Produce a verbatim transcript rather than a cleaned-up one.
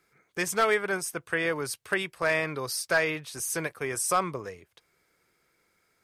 There's no evidence the prayer was pre-planned or staged as cynically as some believed.